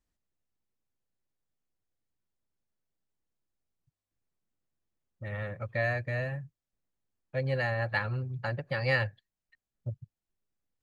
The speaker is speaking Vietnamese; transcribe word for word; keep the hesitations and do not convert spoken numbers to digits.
À, ok ok, coi như là tạm tạm chấp nhận nha.